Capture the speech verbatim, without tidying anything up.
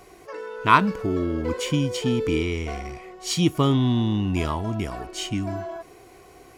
南浦凄凄别，西风袅袅秋。